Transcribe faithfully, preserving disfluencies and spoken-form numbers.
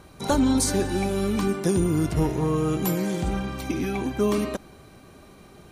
Tâm sự từ thuở thiếu đôi